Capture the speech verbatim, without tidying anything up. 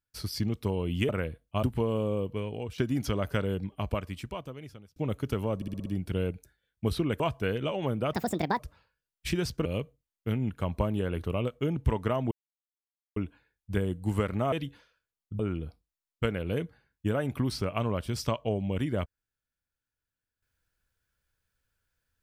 susținut-o ieri, după o ședință la care a participat, a venit să ne spună câteva dintre măsurile luate. La un moment dat a fost întrebat și despre, în campania electorală, în programul de guvernare al P N L, era inclusă anul acesta o mărire a